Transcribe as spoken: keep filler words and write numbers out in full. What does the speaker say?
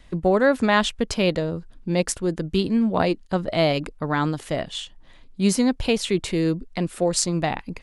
A border of mashed potato mixed with the beaten white of egg around the fish, using a pastry tube and forcing bag.